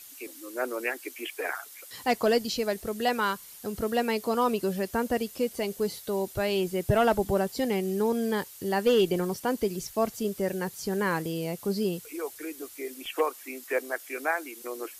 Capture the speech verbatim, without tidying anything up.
che non hanno neanche più speranza. Ecco, lei diceva il problema è un problema economico, c'è tanta ricchezza in questo paese, però la popolazione non la vede nonostante gli sforzi internazionali, è così? Io credo che gli sforzi internazionali, nonostante